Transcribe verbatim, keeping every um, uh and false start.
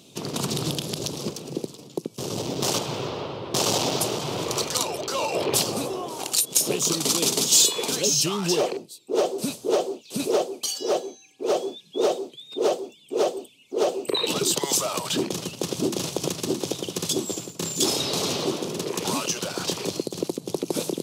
Go, go! Mission clear. Red team wins. Let's move out. Roger that.